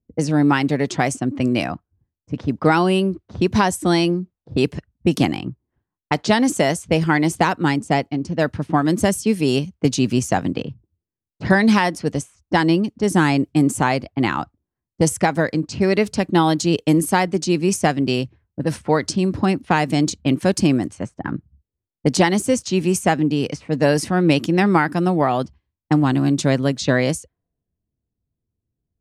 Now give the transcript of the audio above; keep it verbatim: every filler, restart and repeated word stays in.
is a reminder to try something new, to keep growing, keep hustling, keep beginning. At Genesis, they harness that mindset into their performance S U V, the G V seventy. Turn heads with a stunning design inside and out. Discover intuitive technology inside the G V seventy with a fourteen point five inch infotainment system. The Genesis G V seventy is for those who are making their mark on the world and want to enjoy luxurious